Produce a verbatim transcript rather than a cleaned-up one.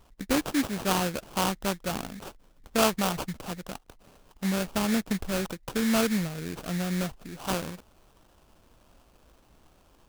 The Bookies reside at five Dog Downs, twelve miles from Tabbergat, and were a family composed of two maiden ladies and their nephew Harold.